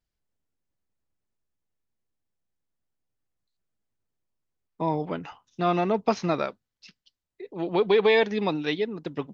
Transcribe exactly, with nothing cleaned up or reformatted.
Oh, bueno. No, no, no pasa nada. Sí, Voy, voy, voy a ver Demon Slayer, no te preocupes.